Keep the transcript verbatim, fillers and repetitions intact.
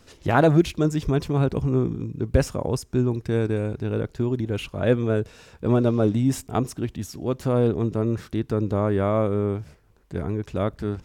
Ja, da wünscht man sich manchmal halt auch eine, eine bessere Ausbildung der, der, der Redakteure, die da schreiben, weil wenn man dann mal liest, amtsgerichtliches Urteil und dann steht dann da, ja, äh, der Angeklagte